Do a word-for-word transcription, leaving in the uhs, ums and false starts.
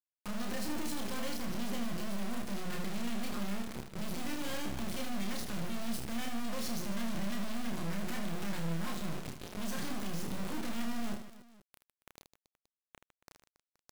Cuando presentes autores de tres de noviembre último material agrícola, destinado a la función de las plantillas para el nuevo sistema de regadío en la comarca de Montaña. Los agentes recuperaron